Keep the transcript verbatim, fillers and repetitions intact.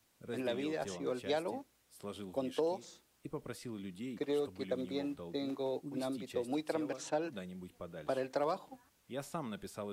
en la vida ha sido el diálogo con todos. Creo que también tengo un ámbito muy transversal para el trabajo.